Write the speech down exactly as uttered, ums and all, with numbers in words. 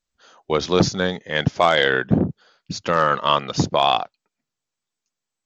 was listening and fired Stern on the spot.